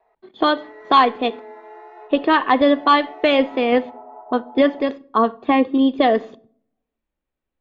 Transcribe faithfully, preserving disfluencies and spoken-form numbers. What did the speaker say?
Short-sighted, he could identify faces from a distance of ten meters.